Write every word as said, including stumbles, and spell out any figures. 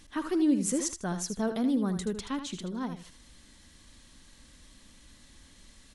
How can you exist thus without anyone to attach you to life?